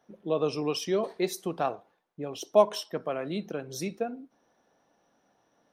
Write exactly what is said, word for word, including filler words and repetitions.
La desolació és total, i els pocs que per allí transiten